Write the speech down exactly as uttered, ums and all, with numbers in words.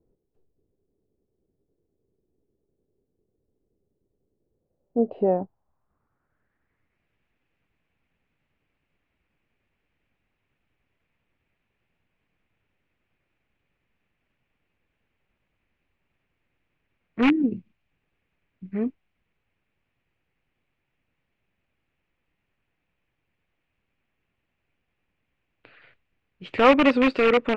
Okay. Mhm. Mhm. Ich glaube, das müsste Europa